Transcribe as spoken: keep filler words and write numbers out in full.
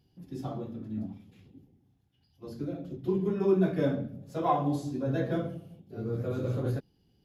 في تسعة فاصلة ثمانية واحد. خلاص كده الطول كله قلنا كام؟ سبعة ونص، يبقى ده كام؟ ثلاثة خمسة.